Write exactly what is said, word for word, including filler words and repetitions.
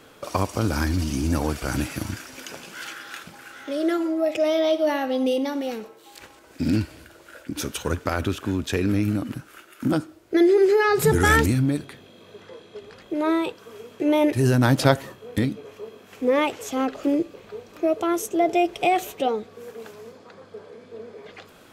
Op og lege med Lene over i børnehaven. Lene, hun vil slet ikke være veninder mere. Mm. Så tror du ikke bare, at du skulle tale med hende om det? Hvad? Men hun hører altså bare... Vil du have mere mælk? Nej, men... Det hedder nej tak, ikke? Nej tak, hun hører bare slet ikke efter.